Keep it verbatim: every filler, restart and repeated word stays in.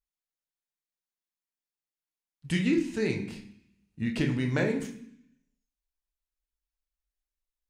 Do you think you can remain